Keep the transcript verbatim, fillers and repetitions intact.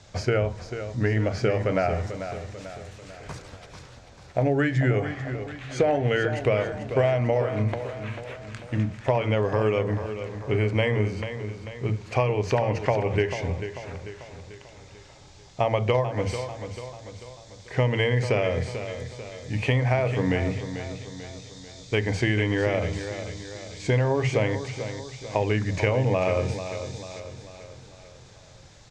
Myself, me, myself, and I. I'm gonna read you a song lyrics by Brian Martin. You probably never heard of him, but his name is, the title of the song is called Addiction. I'm a darkness, come in any size. You can't hide from me. They can see it in your eyes. Sinner or saint, I'll leave you telling lies.